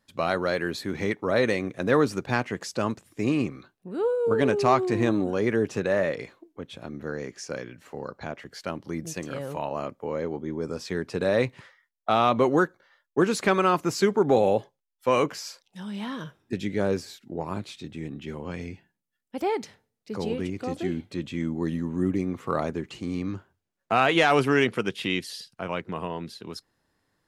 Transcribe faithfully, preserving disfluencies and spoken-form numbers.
by writers who hate writing, and there was the Patrick Stump theme. Woo! We're going to talk to him later today, which I'm very excited for. Patrick Stump, lead Me singer too. of Fall Out Boy, will be with us here today. Uh, but we're we're just coming off the Super Bowl, folks. Oh yeah. Did you guys watch? Did you enjoy? I did. Did Goldie, you? Goldie? Did you? Did you? Were you rooting for either team? Uh, yeah, I was rooting for the Chiefs. I like Mahomes. It was